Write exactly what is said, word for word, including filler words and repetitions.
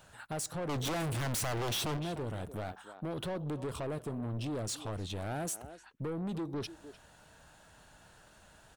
از کار جنگ هم سررشته ندارد و معتاد به دخالت منجی از خارج است، به امید گشت